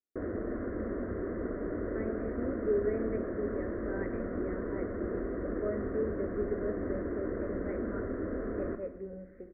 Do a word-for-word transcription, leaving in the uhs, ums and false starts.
Finally, they went back to their car and their hearts ached upon seeing the visible scratches and bite marks that had been inflicted.